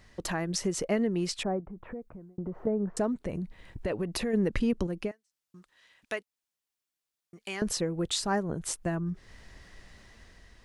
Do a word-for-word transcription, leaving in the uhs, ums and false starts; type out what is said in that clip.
Times his enemies tried to trick him into saying something that would turn the people against him, but an answer which silenced them.